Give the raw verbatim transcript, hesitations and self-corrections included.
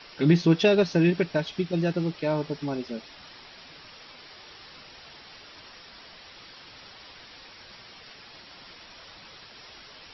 कभी सोचा अगर शरीर पे टच भी कर जाता तो क्या होता तुम्हारे साथ?